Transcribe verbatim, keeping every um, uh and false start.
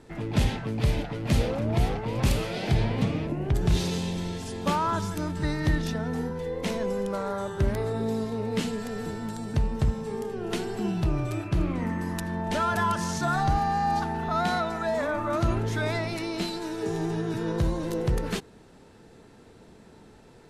Sparks the vision in my brain. Thought I saw a railroad train.